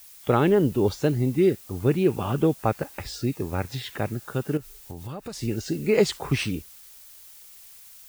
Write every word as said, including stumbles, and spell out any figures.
پرانین دوستن ہندِ ؤری وادو پتہٕ اسہِ سۭتۍ ورزش کرنہٕ خٲطرٕ واپس ینہٕ سۭتۍ گٔیہِ اسہِ خوشی۔